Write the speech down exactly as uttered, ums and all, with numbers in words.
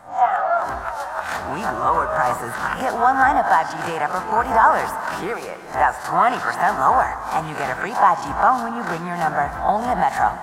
We lowered prices. Get one line of five G data for forty dollars, period. That's twenty percent lower. And you get a free five G phone when you bring your number. Only at Metro.